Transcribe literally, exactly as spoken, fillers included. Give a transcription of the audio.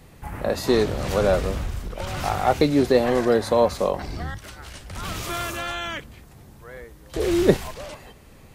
That shit, whatever. I, I could use the hammer brace also.